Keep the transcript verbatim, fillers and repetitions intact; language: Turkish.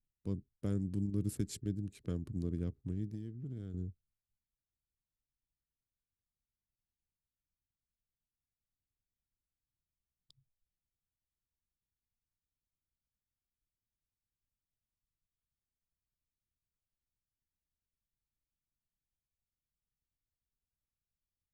Ba- Ben bunları seçmedim ki, ben bunları yapmayı diyebilir yani.